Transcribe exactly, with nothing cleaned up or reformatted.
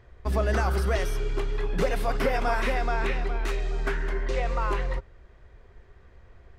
I'm falling off his rest. Where the fuck am I? Am I? Am I?